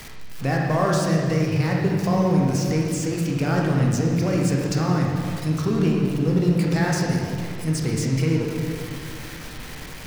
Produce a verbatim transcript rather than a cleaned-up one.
That bar said they had been following the state safety guidelines in place at the time, including limiting capacity and spacing table.